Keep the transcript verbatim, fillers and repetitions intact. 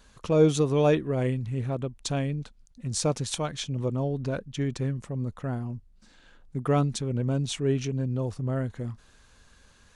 The close of the late reign he had obtained, in satisfaction of an old debt due to him from the Crown, the grant of an immense region in North America.